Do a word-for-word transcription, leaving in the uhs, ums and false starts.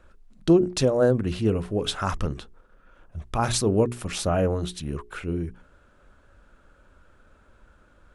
Don't tell anybody here of what's happened, and pass the word for silence to your crew.